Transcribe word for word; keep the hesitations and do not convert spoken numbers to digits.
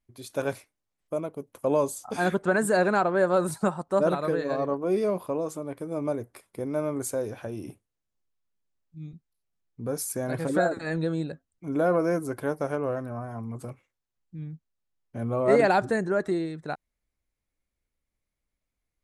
بتشتغل. فانا كنت خلاص. انا كنت بنزل اغاني عربيه بقى احطها في بركب العربيه يعني. العربية وخلاص، انا كده ملك، كأن انا اللي سايق حقيقي. مم. بس يعني كانت فعلا فلا، ايام جميله. اللعبة ديت ذكرياتها حلوة يعني معايا عامة. مم. يعني لو ايه العاب ارجع. تاني دلوقتي بتلعب؟